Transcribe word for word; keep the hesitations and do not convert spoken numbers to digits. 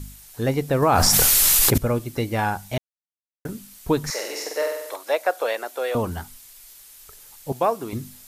λέγεται Rust και πρόκειται για ένα που εξελίσσεται τον δέκατο ένατο αιώνα. Ο Baldwin